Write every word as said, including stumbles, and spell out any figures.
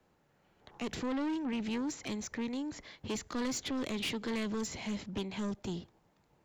At following reviews and screenings, his cholesterol and sugar levels have been healthy.